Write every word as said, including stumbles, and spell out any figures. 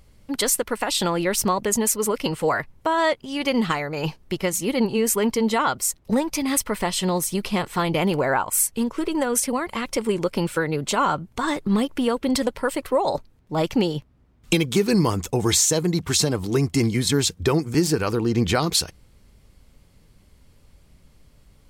Just the professional your small business was looking for. But you didn't hire me because you didn't use LinkedIn Jobs. LinkedIn has professionals you can't find anywhere else, including those who aren't actively looking for a new job, but might be open to the perfect role, like me. In a given month, over seventy percent of LinkedIn users don't visit other leading job sites.